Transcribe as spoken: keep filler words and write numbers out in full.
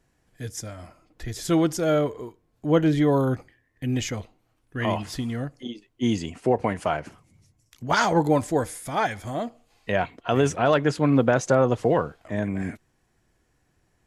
It's uh tasty. So what's uh what is your initial rating, oh, Senior? Easy, easy. four point five. Wow, we're going four or five, huh? Yeah, I, I like this one the best out of the four, and